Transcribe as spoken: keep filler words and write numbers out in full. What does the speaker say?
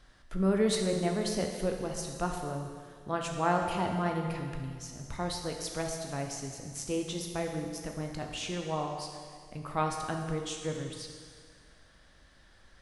Promoters who had never set foot west of Buffalo launched wildcat mining companies and parcel express devices and stages by routes that went up sheer walls and crossed unbridged rivers.